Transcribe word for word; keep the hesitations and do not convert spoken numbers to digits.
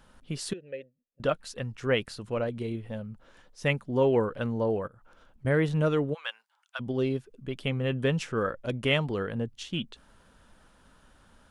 He soon made ducks and drakes of what I gave him, sank lower and lower, marries another woman, I believe, became an adventurer, a gambler, and a cheat.